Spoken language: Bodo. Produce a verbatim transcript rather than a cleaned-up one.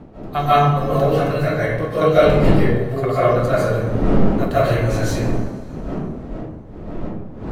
आं न'आव थांनो थाखाय तत्कालनि टिकेट बुक खालामनो थाखाय नाथाय हासासिम